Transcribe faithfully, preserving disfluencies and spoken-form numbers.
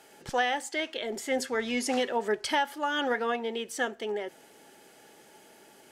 plastic, and since we're using it over Teflon, we're going to need something that